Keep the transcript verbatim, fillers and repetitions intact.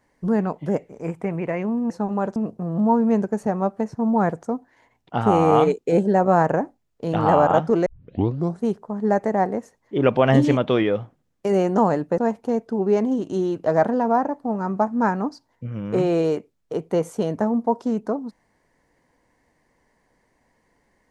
Bueno, ve, este, mira, hay un peso muerto, un, un movimiento que se llama peso muerto, Ajá, que es la barra. En la barra ajá. tú le pones los discos laterales Y lo pones encima y tuyo. eh, no, el peso es que tú vienes y, y agarras la barra con ambas manos, Ujú. eh, eh, te sientas un poquito,